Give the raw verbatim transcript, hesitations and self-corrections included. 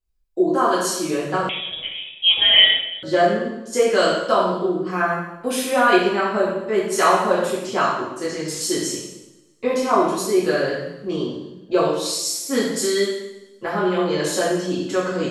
武道的起源到人这个动物，它不需要一定要会被教会去跳舞这件事情，因为跳舞就是一个你有四肢，然后你用你的身体就可以